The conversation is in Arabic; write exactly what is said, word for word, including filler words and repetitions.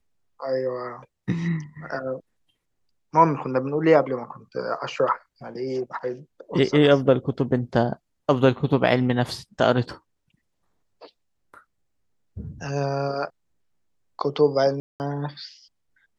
ايوه. آه، المهم كنا بنقول ايه قبل ما كنت اشرح يعني ايه بحب ايه ايه فلسفة. افضل كتب انت افضل كتب علم نفس انت قريته؟ آه كتب علم النفس.